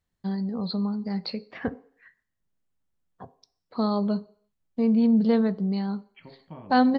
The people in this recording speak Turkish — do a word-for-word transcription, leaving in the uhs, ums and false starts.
Yani o zaman gerçekten pahalı. Ne diyeyim bilemedim ya. Çok pahalı. Ben